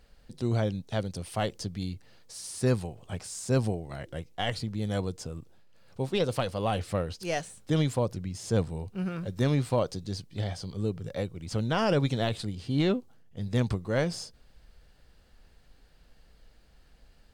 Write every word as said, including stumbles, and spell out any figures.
through having, having to fight to be civil, like civil, right? Like actually being able to, well, if we had to fight for life first, yes. Then we fought to be civil, mm-hmm. and then we fought to just have some a little bit of equity. So now that we can actually heal and then progress,